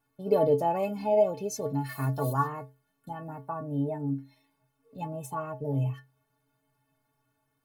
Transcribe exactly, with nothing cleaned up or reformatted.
เดี๋ยวเดี๋ยวจะเร่งให้เร็วที่สุดนะคะ แต่ว่าณ ณ ตอนนี้ยัง ยังไม่ทราบเลยอะ